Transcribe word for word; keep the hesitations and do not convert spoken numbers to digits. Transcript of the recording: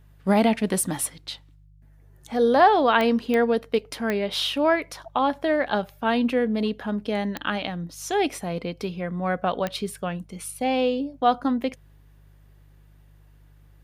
right after this message. Hello, I am here with Victoria Short, author of Find Your Mini Pumpkin. I am so excited to hear more about what she's going to say. Welcome, Victoria.